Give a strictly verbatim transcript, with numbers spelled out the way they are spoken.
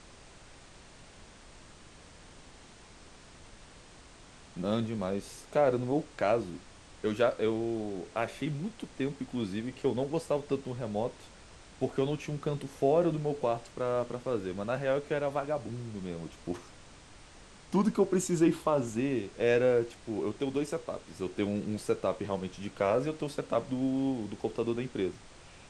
Não, demais. Cara, no meu caso, eu já eu achei muito tempo, inclusive, que eu não gostava tanto do remoto, porque eu não tinha um canto fora do meu quarto pra, pra fazer. Mas na real é que eu era vagabundo mesmo, tipo, tudo que eu precisei fazer era, tipo, eu tenho dois setups. Eu tenho um, um setup realmente de casa e eu tenho o setup do, do computador da empresa.